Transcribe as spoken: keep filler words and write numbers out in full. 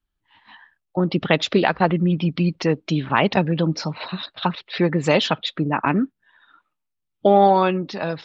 Und die Brettspielakademie, die bietet die Weiterbildung zur Fachkraft für Gesellschaftsspiele an. Und äh,